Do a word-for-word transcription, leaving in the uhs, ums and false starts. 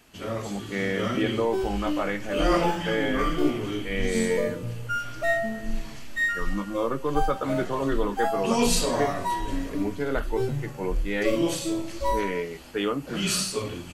como que viendo con una pareja el amanecer, eh, no, no recuerdo exactamente todo lo que coloqué, pero la cosa es que muchas de las cosas que coloqué ahí eh, se iban